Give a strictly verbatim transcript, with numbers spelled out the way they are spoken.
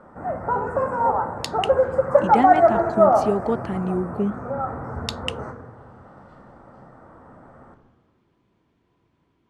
ìdá mẹ́ta kan ti ọgọ́ta ní ogún.